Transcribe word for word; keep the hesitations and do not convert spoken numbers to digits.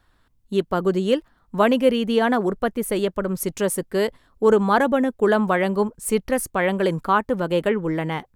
இப்பகுதியில் வணிக ரீதியான உற்பத்தி செய்யப்படும் சிட்ரஸுக்கு ஒரு மரபணு குளம் வழங்கும் சிட்ரஸ் பழங்களின் காட்டு வகைகள் உள்ளன.